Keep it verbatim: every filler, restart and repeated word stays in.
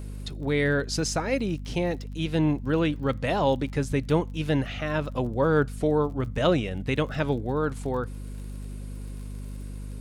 where society can't even really rebel because they don't even have a word for rebellion. They don't have a word for